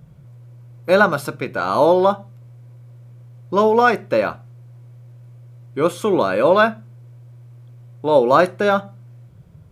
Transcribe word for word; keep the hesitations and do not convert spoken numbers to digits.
Elämässä pitää olla lowlightteja. Jos sulla ei ole lowlightteja,